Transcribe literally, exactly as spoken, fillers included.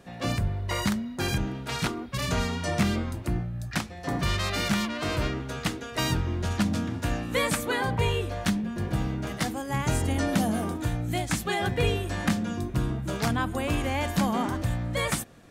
I've waited for.